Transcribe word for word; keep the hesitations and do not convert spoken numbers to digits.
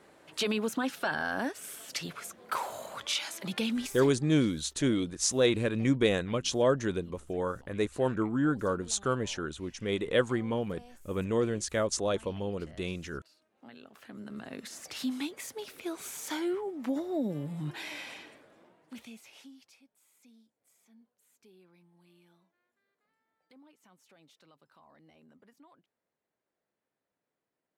Jimmy was my first. He was gorgeous, and he gave me... There was news, too, that Slade had a new band much larger than before, and they formed a rearguard of skirmishers, which made every moment of a Northern Scout's life a moment of danger. I love him the most. He makes me feel so warm, with his heated seats and steering wheel. It might sound strange to love a car and name them, but it's not...